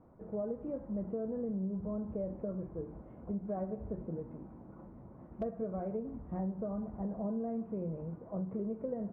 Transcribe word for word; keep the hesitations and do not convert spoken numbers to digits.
The quality of maternal and newborn care services in private facilities by providing hands-on and online trainings on clinical and